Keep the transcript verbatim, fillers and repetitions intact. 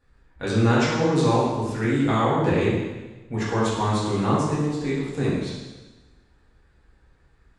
As a natural result of a three-hour day, which corresponds to an unstable state of things.